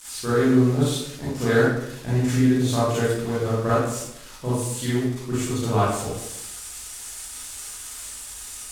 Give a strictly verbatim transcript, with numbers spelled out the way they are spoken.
It's very luminous and clear, and he treated this object with a breath of fume which was delightful.